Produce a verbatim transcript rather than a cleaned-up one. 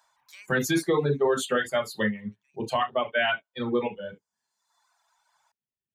Francisco Lindor strikes out swinging. We'll talk about that in a little bit.